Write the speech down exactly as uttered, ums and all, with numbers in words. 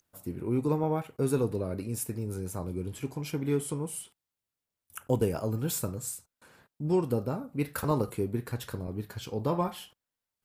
diye bir uygulama var. Özel odalarda istediğiniz insanla görüntülü konuşabiliyorsunuz. Odaya alınırsanız burada da bir kanal akıyor. Birkaç kanal, birkaç oda var.